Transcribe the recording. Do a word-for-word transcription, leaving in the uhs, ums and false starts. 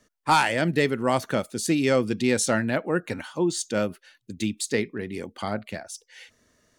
Hi, I'm David Rothkopf, the C E O of the D S R Network and host of the Deep State Radio podcast.